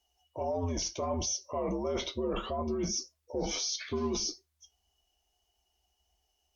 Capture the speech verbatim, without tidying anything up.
Only stumps are left where hundreds of spruce